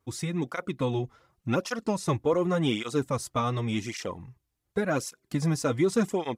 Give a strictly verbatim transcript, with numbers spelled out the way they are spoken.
siedmu kapitolu načrtol som porovnanie Jozefa s pánom Ježišom. Teraz, keď sme sa v Jozefovom